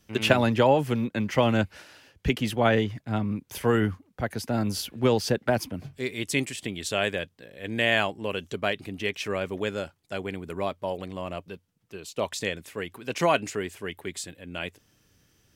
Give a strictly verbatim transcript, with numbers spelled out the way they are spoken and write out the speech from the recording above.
the mm. challenge of and, and trying to pick his way um, through Pakistan's well-set batsmen. It's interesting you say that. And now a lot of debate and conjecture over whether they went in with the right bowling lineup, that the stock standard three, the tried and true three quicks and, and Nathan.